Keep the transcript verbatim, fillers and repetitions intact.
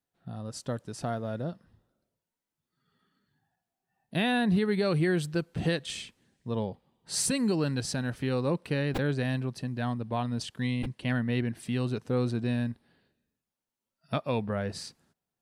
Uh, let's start this highlight up. And here we go. Here's the pitch. Little single into center field. Okay, there's Andrelton down at the bottom of the screen. Cameron Maybin fields it, throws it in. Uh-oh, Bryce.